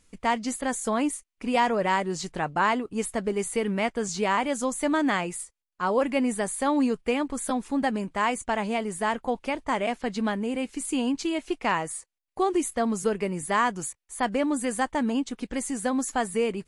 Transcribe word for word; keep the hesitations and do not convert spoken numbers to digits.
evitar distrações, criar horários de trabalho e estabelecer metas diárias ou semanais. A organização e o tempo são fundamentais para realizar qualquer tarefa de maneira eficiente e eficaz. Quando estamos organizados, sabemos exatamente o que precisamos fazer e